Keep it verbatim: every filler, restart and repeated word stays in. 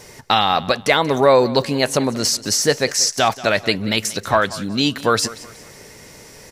Uh, but down the road, looking at some of the specific stuff that I think makes the cards unique versus